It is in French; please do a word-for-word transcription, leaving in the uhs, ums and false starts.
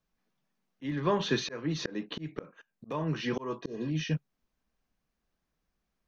Il vend ses services à l'équipe Banque Giraud Lotteries.